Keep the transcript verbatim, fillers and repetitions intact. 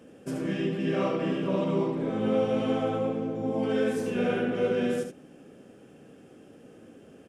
Celui qui habite dans nos cœurs, pour les siècles des